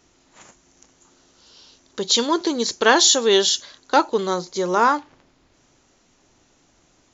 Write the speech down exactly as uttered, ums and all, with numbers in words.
почему ты не спрашиваешь как у нас дела